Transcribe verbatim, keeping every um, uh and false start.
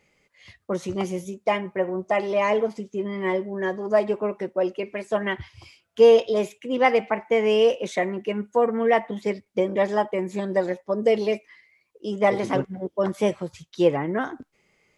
por si necesitan preguntarle algo, si tienen alguna duda. Yo creo que cualquier persona que le escriba de parte de Shanique en Fórmula, tú tendrás la atención de responderles y darles algún consejo si quieran, ¿no?